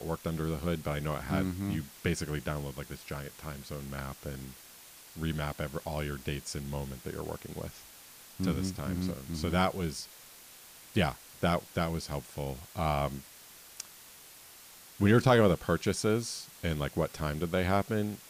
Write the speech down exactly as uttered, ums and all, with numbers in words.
worked under the hood, but I know it had, mm-hmm. you basically download like this giant time zone map and remap every, all your dates and moment that you're working with to mm-hmm, this time mm-hmm, zone. Mm-hmm. So that was, yeah, that, that was helpful. Um, when you were talking about the purchases and like what time did they happen,